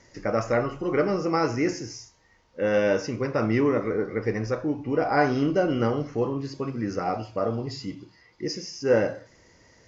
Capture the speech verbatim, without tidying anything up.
se cadastrar nos programas, mas esses uh, cinquenta mil referentes à cultura ainda não foram disponibilizados para o município. Esses uh,